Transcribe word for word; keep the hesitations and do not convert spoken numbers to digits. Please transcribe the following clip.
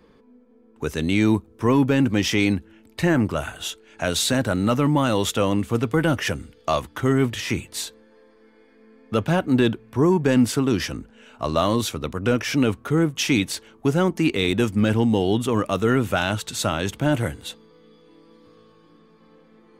With the new ProBend machine, Tamglass has set another milestone for the production of curved sheets. The patented ProBend solution allows for the production of curved sheets without the aid of metal molds or other vast-sized patterns.